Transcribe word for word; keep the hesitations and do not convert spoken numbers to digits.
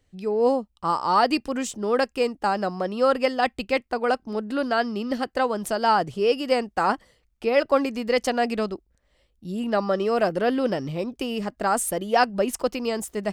ಅಯ್ಯೋ! ಆ "ಆದಿಪುರುಷ್" ನೋಡಕ್ಕೇಂತ ನಮ್ಮನೆಯೋರ್ಗೆಲ್ಲ ಟಿಕೆಟ್ ತಗೊಳಕ್ ಮೊದ್ಲು ನಾನ್ ನಿನ್ ಹತ್ರ ಒಂದ್ಸಲ ಅದ್ಹೇಗಿದೆ ಅಂತ ಕೇಳ್ಕೊಂಡಿದ್ದಿದ್ರೆ ಚೆನಾಗಿರೋದು. ಈಗ ನಮ್ಮನೆಯೋರ್ ಅದ್ರಲ್ಲೂ ನನ್ ಹೆಂಡ್ತಿ ಹತ್ರ ಸರ್ಯಾಗ್ ಬೈಸ್ಕೋತೀನಿ ಅನ್ಸ್ತಿದೆ.